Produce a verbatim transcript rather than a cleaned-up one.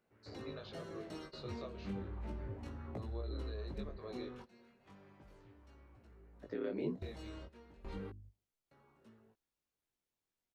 سنين عشان أقول السؤال صعب شوية. هو الإجابة هتبقى جايبة. هتبقى مين؟ جايبين.